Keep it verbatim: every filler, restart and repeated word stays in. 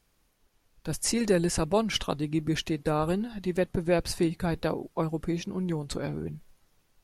Das Ziel der Lissabon-Strategie besteht darin, die Wettbewerbsfähigkeit der Europäischen Union zu erhöhen.